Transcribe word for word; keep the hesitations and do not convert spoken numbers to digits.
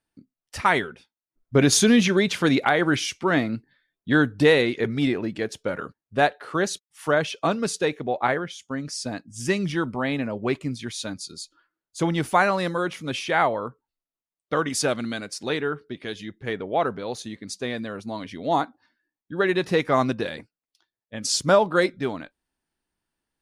tired. But as soon as you reach for the Irish Spring, your day immediately gets better. That crisp, fresh, unmistakable Irish Spring scent zings your brain and awakens your senses. So when you finally emerge from the shower thirty-seven minutes later, because you pay the water bill so you can stay in there as long as you want, you're ready to take on the day and smell great doing it.